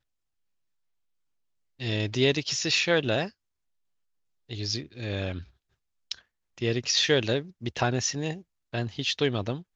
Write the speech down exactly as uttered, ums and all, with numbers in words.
Ee, diğer ikisi şöyle. Yüzü, e, diğer ikisi şöyle. Bir tanesini ben hiç duymadım.